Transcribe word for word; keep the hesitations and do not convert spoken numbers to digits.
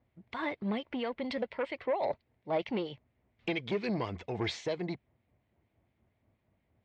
but might be open to the perfect role, like me. In a given month, over seventy